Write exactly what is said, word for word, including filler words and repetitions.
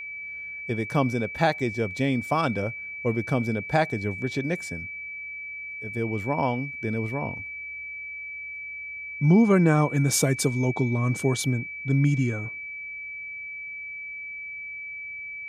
if it comes in a package of Jane Fonda or if it comes in a package of Richard Nixon. If it was wrong, then it was wrong. Move are now in the sights of local law enforcement, the media,